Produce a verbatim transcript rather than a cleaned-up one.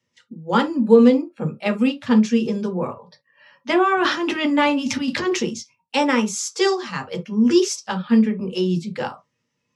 One woman from every country in the world. There are one hundred ninety-three countries, and I still have at least one hundred eighty to go.